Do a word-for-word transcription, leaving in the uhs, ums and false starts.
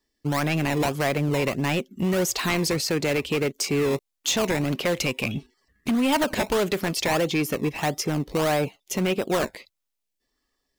morning, and I love writing late at night. And those times are so dedicated to children and caretaking. And we have a couple of different strategies that we've had to employ to make it work.